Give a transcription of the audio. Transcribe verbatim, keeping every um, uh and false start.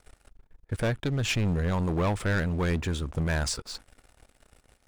Effective machinery on the welfare and wages of the masses.